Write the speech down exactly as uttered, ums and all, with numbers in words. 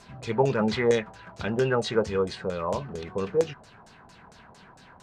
개봉 당시에 안전장치가 되어 있어요. 네, 이걸 빼주